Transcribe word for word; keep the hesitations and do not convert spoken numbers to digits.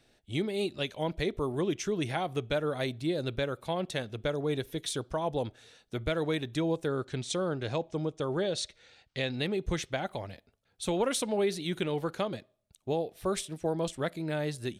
you may, like on paper, really truly have the better idea and the better content, the better way to fix their problem, the better way to deal with their concern, to help them with their risk, and they may push back on it. So what are some ways that you can overcome it? Well, first and foremost, recognize that